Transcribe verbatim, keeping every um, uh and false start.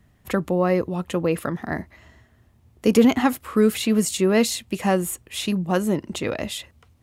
after Boy walked away from her. They didn't have proof she was Jewish because she wasn't Jewish.